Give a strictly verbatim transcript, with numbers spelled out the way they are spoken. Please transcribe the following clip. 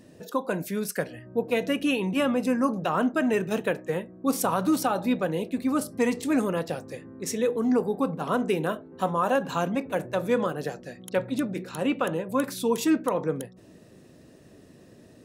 को कंफ्यूज कर रहे हैं। वो कहते हैं कि इंडिया में जो लोग दान पर निर्भर करते हैं वो साधु साध्वी बने क्योंकि वो स्पिरिचुअल होना चाहते हैं, इसलिए उन लोगों को दान देना हमारा धार्मिक कर्तव्य माना जाता है, जबकि जो भिखारीपन है वो एक सोशल प्रॉब्लम है।